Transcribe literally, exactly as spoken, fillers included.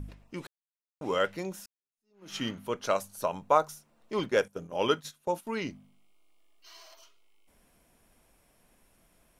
You can working C N C machine for just some bucks. You'll get the knowledge for free.